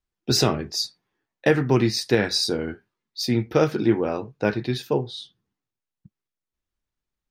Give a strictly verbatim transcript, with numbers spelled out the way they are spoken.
Besides, everybody stares so, seeing perfectly well that it is false.